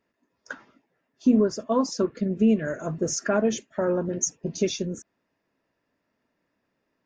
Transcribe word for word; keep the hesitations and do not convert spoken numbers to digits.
He was also convener of the Scottish Parliament's Petitions.